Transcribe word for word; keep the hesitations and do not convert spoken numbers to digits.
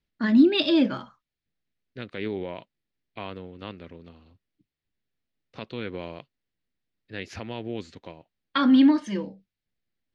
アニメ映画。なんか要は、あの、なんだろうな。例えば、何、サマーウォーズとか、あ、見ますよ。